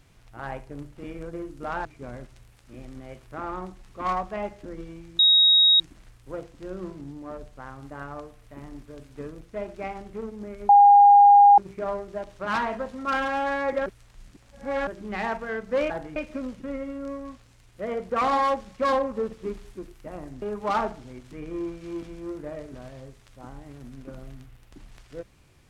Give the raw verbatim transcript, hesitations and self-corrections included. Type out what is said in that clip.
I can feel his blood sharp in the trunk of that tree, which soon was found out and produced again to me, to show that private murder had never been concealed. A dog showed a secret and it was revealed at last I am done.